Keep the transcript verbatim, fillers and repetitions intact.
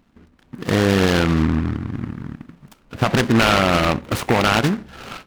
ε, θα πρέπει να σκοράρει